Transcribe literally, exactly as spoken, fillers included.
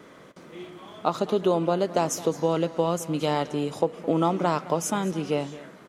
آخه تو دنبال دست و بال باز میگردی. خب اونام رقاصن دیگه.